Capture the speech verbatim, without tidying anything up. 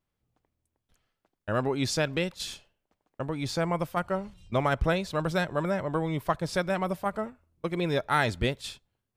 I remember what you said, bitch. Remember what you said, motherfucker? Know my place? Remember that? Remember that? Remember when you fucking said that, motherfucker? Look at me in the eyes, bitch.